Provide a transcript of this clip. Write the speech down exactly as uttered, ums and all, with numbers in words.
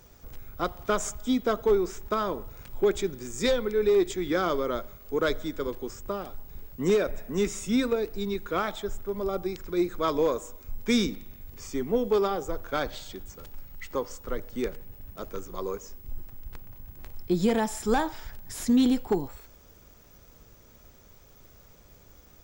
От тоски такой устав, хочет в землю лечь у явора, у ракитого куста. Нет, не сила и не качество молодых твоих волос. Ты всему была заказчица, что в строке отозвалось. Ярослав Смеляков.